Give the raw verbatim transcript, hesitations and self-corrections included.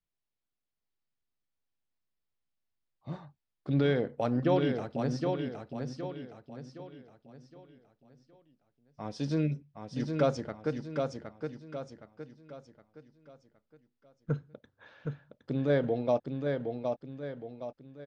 근데 완결이 근데 나긴 했어. 완결이 나긴 했어. 완결이 나긴 했어. 아, 시즌 아, 시즌 육까지가 끝. 육까지가 끝. 육까지가 끝. 육까지가 끝. 육까지가 끝. 육까지가 끝. 근데 뭔가 근데 뭔가 근데 뭔가 근데